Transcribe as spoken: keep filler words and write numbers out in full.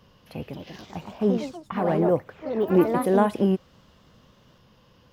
Take it. I hate how I look. It's a lot easier.